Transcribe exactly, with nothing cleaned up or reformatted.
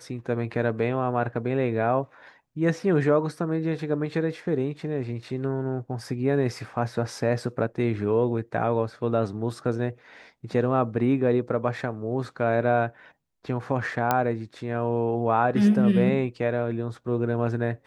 assim também, que era bem uma marca bem legal. E assim, os jogos também de antigamente era diferente, né? A gente não, não conseguia nesse fácil acesso para ter jogo e tal, igual você falou das músicas, né? A gente era uma briga ali para baixar música, era tinha o Forshared, tinha o, o Ares Uhum. também, que eram ali uns programas, né?